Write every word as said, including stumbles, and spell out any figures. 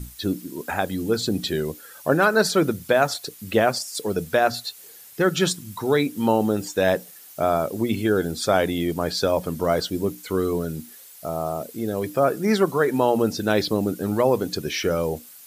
to have you listen to are not necessarily the best guests or the best. They're just great moments that uh, we here at Inside of You, myself and Bryce, we looked through and, uh, you know, we thought these were great moments and nice moments and relevant to the show.